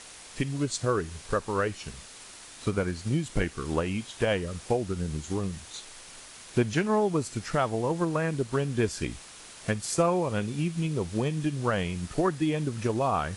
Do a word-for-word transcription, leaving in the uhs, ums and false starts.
continuous hurry of preparation, so that his newspaper lay each day unfolded in his rooms. The general was to travel overland to Brindisi, and so on an evening of wind and rain toward the end of July,